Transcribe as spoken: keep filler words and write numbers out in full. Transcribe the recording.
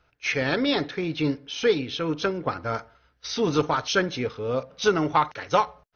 全面推进税收征管的数字化升级和智能化改造。